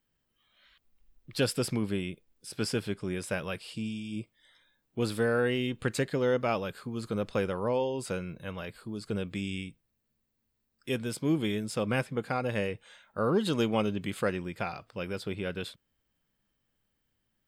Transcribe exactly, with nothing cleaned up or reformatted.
just this movie specifically is that like he was very particular about like who was going to play the roles and, and like who was going to be in this movie. And so Matthew McConaughey originally wanted to be Freddie Lee Cobb. Like that's what he auditioned.